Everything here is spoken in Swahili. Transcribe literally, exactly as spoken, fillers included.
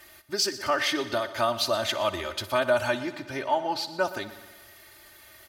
Visit carshield dot com slash audio to find out how you can pay almost nothing